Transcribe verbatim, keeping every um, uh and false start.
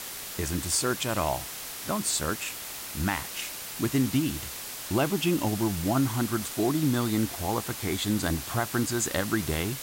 isn't to search at all. Don't search, match with Indeed. Leveraging over one hundred forty million qualifications and preferences every day,